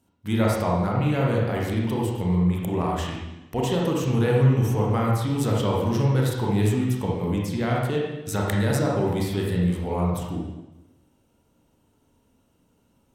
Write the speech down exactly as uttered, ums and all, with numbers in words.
Vyrastal na Mijave aj v Liptovskom Mikuláši. Počiatočnú rehoľnú formáciu začal v ružomberskom jezuitskom noviciáte, za kňaza bol vysvetený v Holandsku.